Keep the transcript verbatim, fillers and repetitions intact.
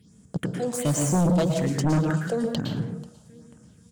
The princess soon ventured to knock a third time.